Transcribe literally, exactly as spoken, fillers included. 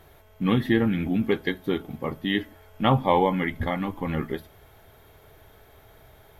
no hicieron ningún pretexto de compartir know-how americano con el resto.